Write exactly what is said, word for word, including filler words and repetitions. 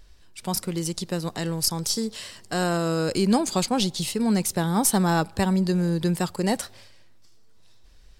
Je pense que les équipes, elles, ont, elles l'ont senti. Euh, et non, franchement, j'ai kiffé mon expérience. Ça m'a permis de me, de me faire connaître.